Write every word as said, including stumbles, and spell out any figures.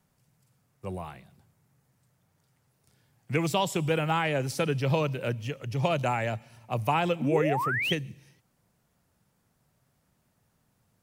the lion. There was also Benaiah, the son of Jehoiada, a violent warrior from Kid.